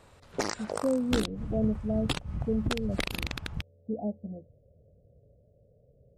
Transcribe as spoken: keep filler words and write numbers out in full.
To show you one of life's simple lessons, the alchemist.